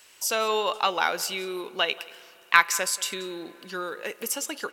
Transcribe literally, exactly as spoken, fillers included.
Also allows you like access to your, it says like your